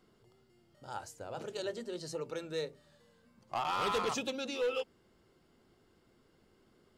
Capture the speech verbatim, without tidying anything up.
Basta, ma perché la gente invece se lo prende... Ah, non ti è piaciuto il mio Dio? Lo...